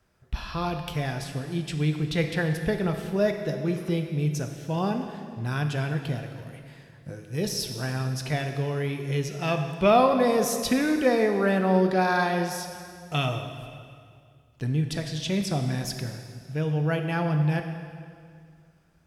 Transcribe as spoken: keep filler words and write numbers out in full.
podcast, where each week we take turns picking a flick that we think meets a fun, non-genre category. This round's category is a bonus two-day rental, guys, of the new Texas Chainsaw Massacre, available right now on net